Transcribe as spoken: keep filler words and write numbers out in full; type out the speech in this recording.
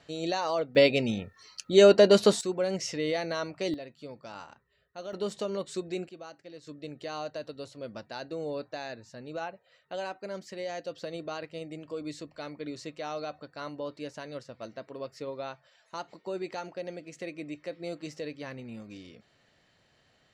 नीला और बैगनी, ये होता है दोस्तों शुभ रंग श्रेया नाम के लड़कियों का। अगर दोस्तों हम लोग शुभ दिन की बात करें, शुभ दिन क्या होता है तो दोस्तों मैं बता दूं, वो होता है शनिवार। अगर आपका नाम श्रेया है तो आप शनिवार के ही दिन कोई भी शुभ काम करिए, उससे क्या होगा, आपका काम बहुत ही आसानी और सफलतापूर्वक से होगा। आपको कोई भी काम करने में किस तरह की दिक्कत नहीं होगी, किस तरह की हानि नहीं होगी।